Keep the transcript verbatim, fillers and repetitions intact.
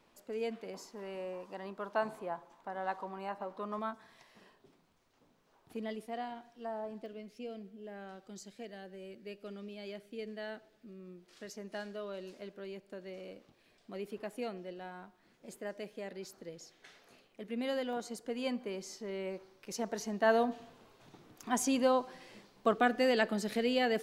El expediente es de gran importancia para la comunidad autónoma. Finalizará la intervención la consejera de, de Economía y Hacienda mmm, presentando el, el proyecto de modificación de la estrategia R I S tres. El primero de los expedientes eh, que se ha presentado ha sido por parte de la Consejería de